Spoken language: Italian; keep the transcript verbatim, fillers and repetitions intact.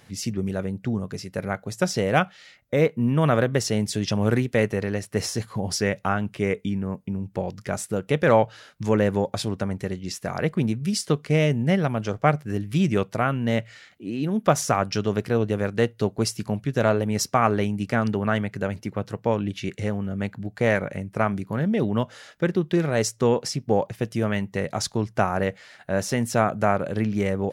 V C duemilaventuno che si terrà questa sera, e non avrebbe senso, diciamo, ripetere le stesse cose anche in, in un podcast che però volevo assolutamente registrare. Quindi, visto che nella maggior parte del video, tranne in un passaggio dove credo di aver detto questi computer alle mie spalle indicando un iMac da ventiquattro pollici e un MacBook Air entrambi con M uno, per tutto il resto si può effettivamente ascoltare eh, senza dar rilievo